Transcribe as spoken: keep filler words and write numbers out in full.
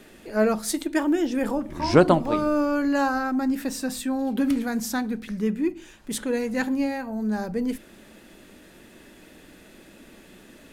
Alors, si tu permets, je vais reprendre je t'en prie. Euh, la manifestation deux mille vingt-cinq depuis le début, puisque l'année dernière, on a bénéficié